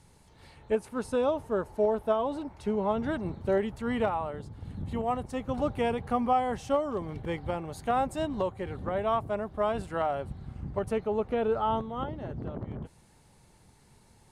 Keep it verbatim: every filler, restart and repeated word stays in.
It's for sale for four thousand two hundred thirty-three dollars. If you want to take a look at it, come by our showroom in Big Bend, Wisconsin, located right off Enterprise Drive, or take a look at it online at w w w